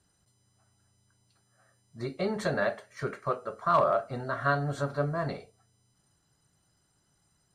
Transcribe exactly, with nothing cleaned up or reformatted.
The Internet should put the power in the hands of the many.